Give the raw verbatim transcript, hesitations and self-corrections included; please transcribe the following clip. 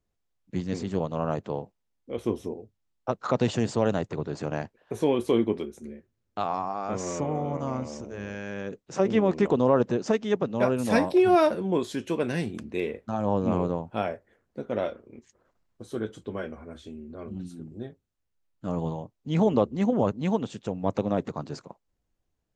ビジネス以上は乗らないと、あ、そうそあ、かかと一緒に座れないってことですよね。う。そう、そういうことですね。ああ、そうなんすあね。最ー、う近も結構ん。乗られて、最近やっぱり乗られや、最るのは、近はもう出張がないんで、なるほど、なるほもど。う、はい。だから、それはちょっと前の話になるんですけどうん。ね。なるほど。日本だ、うん。日本は、日本の出張も全くないって感じですか？